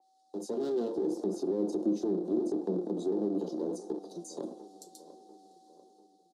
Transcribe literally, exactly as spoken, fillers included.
Национальная ответственность является ключевым принципом обзора гражданского потенциала.